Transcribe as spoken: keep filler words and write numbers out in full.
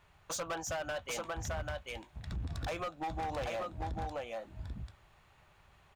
sa bansa natin, sa bansa natin ay magbubunga yan, ay magbubunga yan.